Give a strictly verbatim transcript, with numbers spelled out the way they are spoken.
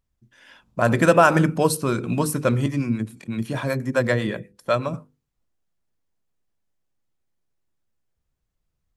بعد كده بقى اعملي بوست بوست تمهيدي ان ان في حاجه جديده جايه، فاهمه؟